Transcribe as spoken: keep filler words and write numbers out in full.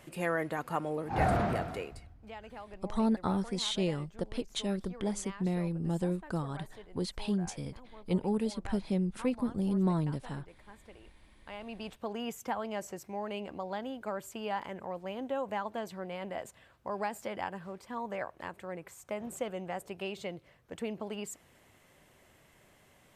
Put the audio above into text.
Karen dot com alert desk with the update. Upon Arthur's shield, the picture of the Blessed Mary, Mother of God, was painted in order to put him frequently in mind of her. Miami Beach police telling us this morning Melanie Garcia and Orlando Valdez Hernandez were arrested at a hotel there after an extensive investigation between police